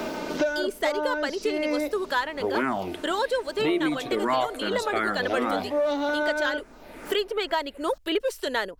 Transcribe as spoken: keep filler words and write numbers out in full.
ఈ సరిగా పనిచేయని వస్తువు కారణంగా రోజు ఉదయం నా వంటగదిలో నీళ్ల మడుగు కనబడుతుంది. ఇంకా చాలు, ఫ్రిడ్జ్ మెకానిక్ ను పిలిపిస్తున్నాను.